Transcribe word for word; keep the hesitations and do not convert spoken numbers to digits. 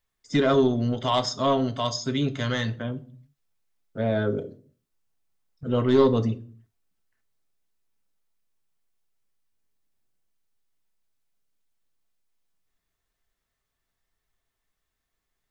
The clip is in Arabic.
كتير قوي، ومتعص اه ومتعصبين كمان، فاهم؟ آه، للرياضة دي.